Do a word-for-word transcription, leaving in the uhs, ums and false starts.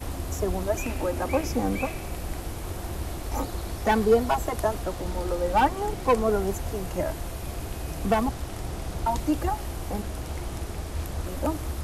segundo al cincuenta por ciento. También va a ser tanto como lo de baño como lo de skincare. Vamos a óptica.